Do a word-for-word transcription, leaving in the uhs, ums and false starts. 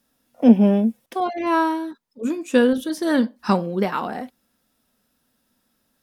嗯哼。对啊，我就觉得就是很无聊欸。